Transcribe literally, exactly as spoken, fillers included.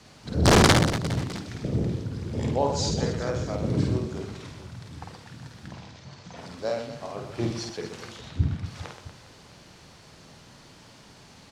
Both status are truth. And then our truth status.